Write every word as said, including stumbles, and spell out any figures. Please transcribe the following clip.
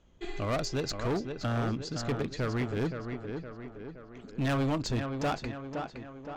Alright, so that's cool. Um, so let's go back to our reverb. Now we want to duck